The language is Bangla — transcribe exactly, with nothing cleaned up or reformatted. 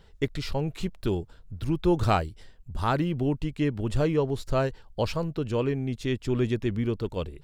একটি সংক্ষিপ্ত, দ্রুত ঘাই, ভারী বোটটিকে বোঝাই অবস্থায় অশান্ত জলের নীচে চলে যেতে বিরত করে।